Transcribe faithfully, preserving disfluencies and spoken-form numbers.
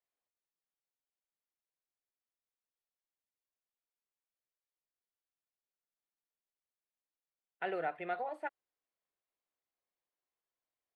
Allora, prima cosa